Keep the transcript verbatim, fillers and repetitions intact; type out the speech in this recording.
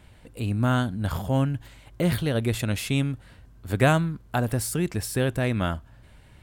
אימה, נכון, איך לרגש אנשים, וגם על התסריט לסרט האימה.